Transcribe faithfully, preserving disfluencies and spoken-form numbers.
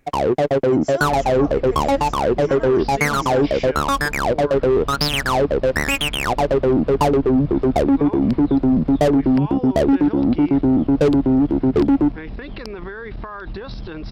I think in the very far distance